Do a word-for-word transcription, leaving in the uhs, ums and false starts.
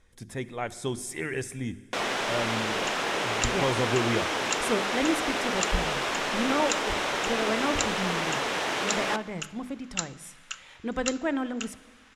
to take life so seriously um, because yeah. of who we are. So let me speak to the parents. You know, there were no feeding, the elders, more feeding toys. No, but then when all